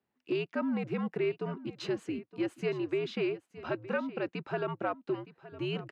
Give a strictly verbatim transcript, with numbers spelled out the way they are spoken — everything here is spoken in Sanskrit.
एकं निधिं क्रेतुम् इच्छसि यस्य निवेशे भद्रं प्रतिफलं प्राप्तुं दीर्घ